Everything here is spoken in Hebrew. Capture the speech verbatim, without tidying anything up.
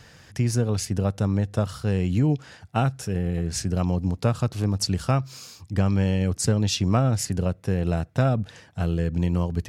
טיזר לסדרת המתח יו, את, סדרה מאוד מותחת ומצליחה, גם עוצר נשימה, סדרת להט"ב על בני נוער